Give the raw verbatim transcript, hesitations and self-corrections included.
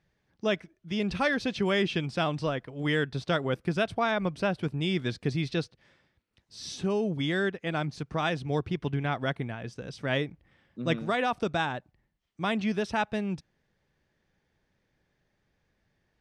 Like, the entire situation sounds, like, weird to start with, because that's why I'm obsessed with Nev, is because he's just so weird, and I'm surprised more people do not recognize this, right? Mm-hmm. Like, right off the bat, mind you, this happened